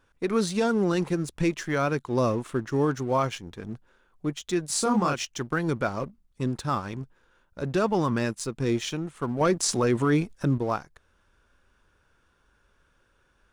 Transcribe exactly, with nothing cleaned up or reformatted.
It was young Lincoln's patriotic love for George Washington which did so much to bring about, in time, a double emancipation from white slavery and black.